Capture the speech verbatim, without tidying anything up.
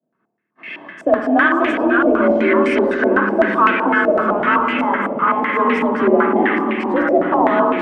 So to not just anything issue, subscribe to the podcast and podcast at Jones and Q F M. Just hit follow.